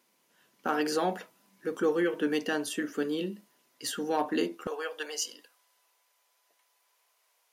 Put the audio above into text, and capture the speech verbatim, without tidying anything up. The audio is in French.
Par exemple, le chlorure de méthane sulfonyle est souvent appelé chlorure de mésyle.